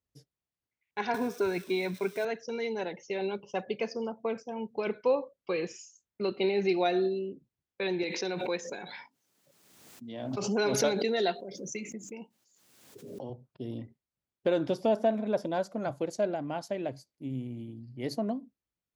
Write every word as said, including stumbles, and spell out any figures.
Ajá, justo de que por cada acción hay una reacción, ¿no? Que si aplicas una fuerza a un cuerpo, pues lo tienes igual, pero en dirección opuesta. Ya. O sea, O se sea, mantiene la fuerza, sí, sí, sí. ok. Pero entonces todas están relacionadas con la fuerza, la masa y la ex- y y eso, ¿no?